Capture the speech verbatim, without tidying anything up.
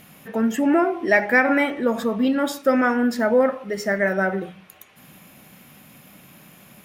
Al consumo, la carne los ovinos toma un sabor desagradable.